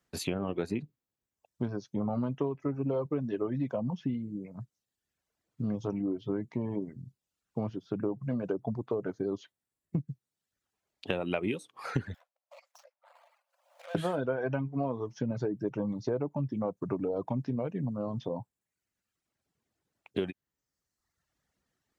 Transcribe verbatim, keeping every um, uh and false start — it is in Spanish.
o algo así. Pues es que de un momento a otro yo le voy a aprender hoy, digamos, y me salió eso de que, como si usted lo primera computadora F doce. ¿La, la BIOS? No, era, eran como dos opciones ahí, de reiniciar o continuar, pero le voy a continuar y no me he avanzado.